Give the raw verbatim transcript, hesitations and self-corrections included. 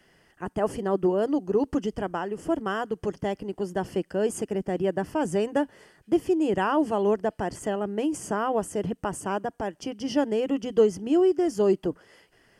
Até o final do ano, o grupo de trabalho formado por técnicos da FECAM e Secretaria da Fazenda definirá o valor da parcela mensal a ser repassada a partir de janeiro de dois mil e dezoito,